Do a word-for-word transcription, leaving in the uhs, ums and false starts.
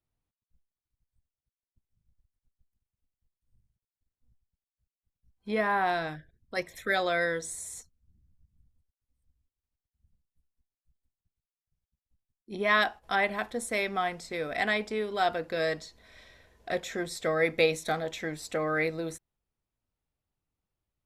Yeah, like thrillers. Yeah, I'd have to say mine too. And I do love a good, a true story based on a true story. Loose.